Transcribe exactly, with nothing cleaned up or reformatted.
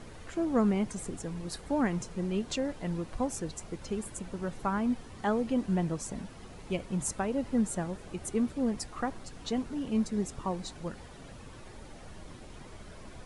True Romanticism was foreign to the nature and repulsive to the tastes of the refined, elegant Mendelssohn, yet in spite of himself its influence crept gently into his polished work.